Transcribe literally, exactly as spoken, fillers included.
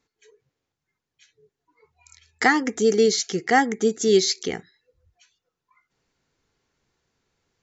как делишки как детишки